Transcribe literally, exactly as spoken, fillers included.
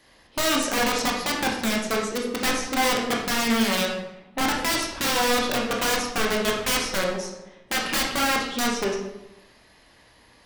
His, under such circumstances, is the best way for pioneering, and the first powers of the gospel of the apostles have kept on to Jesus.